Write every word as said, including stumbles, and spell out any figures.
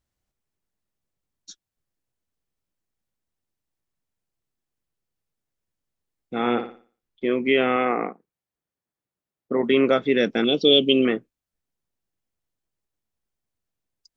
हाँ, क्योंकि हाँ, प्रोटीन काफी रहता है ना सोयाबीन में।